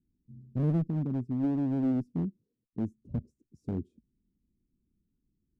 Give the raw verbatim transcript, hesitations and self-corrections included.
Another thing that is really, really useful is text search.